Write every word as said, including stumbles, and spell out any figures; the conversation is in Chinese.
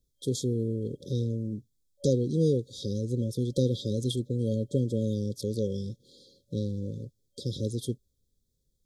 就是嗯带着，因为有孩子嘛，所以就带着孩子去公园转转啊，走走啊，嗯，看孩子去